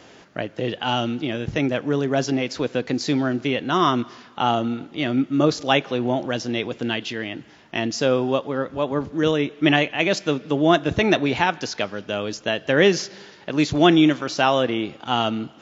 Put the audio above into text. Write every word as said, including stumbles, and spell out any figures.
right? They, um, you know, the thing that really resonates with a consumer in Vietnam, um, you know, most likely won't resonate with the Nigerian. And so what we're what we're really, I mean, I, I guess the the one the thing that we have discovered though is that there is at least one universality um,